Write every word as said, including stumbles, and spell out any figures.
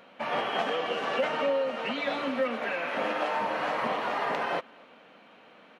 Will the circle be unbroken?